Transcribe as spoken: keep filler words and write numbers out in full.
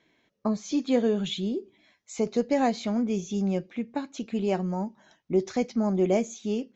En sidérurgie, cette opération désigne plus particulièrement le traitement de l'acier